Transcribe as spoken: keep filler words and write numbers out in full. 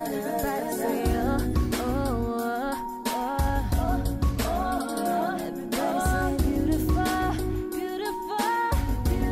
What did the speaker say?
Everybody say oh, oh, oh, oh, oh. Everybody say beautiful, beautiful.